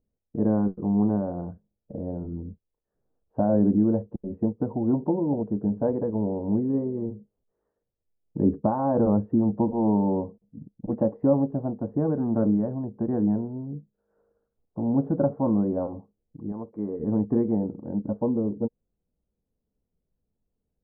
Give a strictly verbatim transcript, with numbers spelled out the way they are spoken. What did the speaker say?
Era como una em, saga de películas que siempre jugué un poco, como que pensaba que era como muy de, de disparo, así un poco, mucha acción, mucha fantasía, pero en realidad es una historia bien, con mucho trasfondo, digamos. Digamos que es una historia que en, en trasfondo,